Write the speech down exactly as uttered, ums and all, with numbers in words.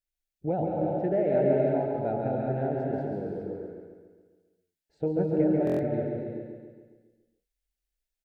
Well, today I'm going to talk about how to pronounce this word. So let's get right to it.